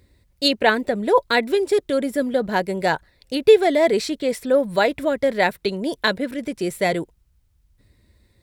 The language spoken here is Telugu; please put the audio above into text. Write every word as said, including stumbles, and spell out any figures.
ఈ ప్రాంతంలో అడ్వెంచర్ టూరిజంలో భాగంగా ఇటీవల రిషికేశ్లో వైట్ వాటర్ రాఫ్టింగ్ని అభివృద్ధి చేశారు.